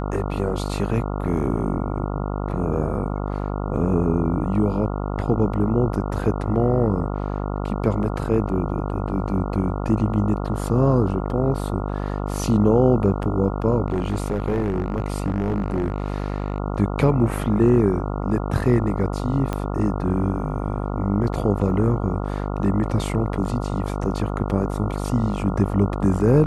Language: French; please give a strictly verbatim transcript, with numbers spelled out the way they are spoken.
Eh bien, je dirais que euh, euh, il y aura probablement des traitements euh, qui permettraient de, de- de- de- de- d'éliminer tout ça, je pense. Sinon, ben, pour ma part, ben, j'essaierai au maximum de, de camoufler euh, les traits négatifs et de mettre en valeur euh, les mutations positives. C'est-à-dire que, par exemple, si je développe des ailes,